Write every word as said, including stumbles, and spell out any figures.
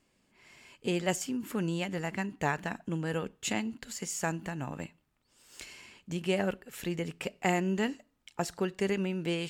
e la sinfonia della cantata numero centosessantanove. Di Georg Friedrich Händel ascolteremo invece